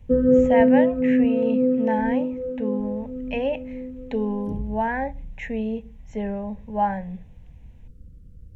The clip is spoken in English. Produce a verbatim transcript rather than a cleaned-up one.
seven three nine two eight two one three zero one.